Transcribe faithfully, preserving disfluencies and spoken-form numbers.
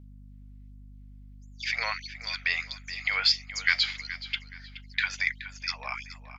Even on being continuous, because they because they alive.